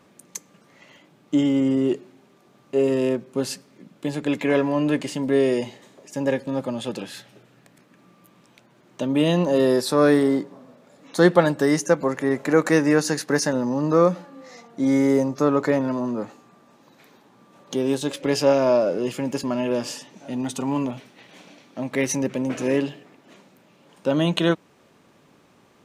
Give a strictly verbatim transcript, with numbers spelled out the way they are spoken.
Y eh, pues pienso que Él creó el mundo y que siempre está interactuando con nosotros. También eh, soy, soy panenteísta porque creo que Dios se expresa en el mundo y en todo lo que hay en el mundo. Que Dios se expresa de diferentes maneras en nuestro mundo, aunque es independiente de Él. También creo